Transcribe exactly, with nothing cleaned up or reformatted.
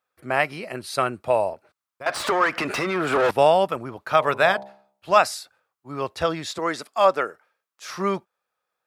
Maggie and son Paul. That story continues to evolve, and we will cover that. Plus, we will tell you stories of other true